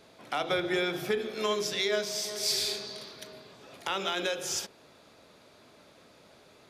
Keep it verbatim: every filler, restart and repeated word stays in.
Aber wir finden uns erst an einer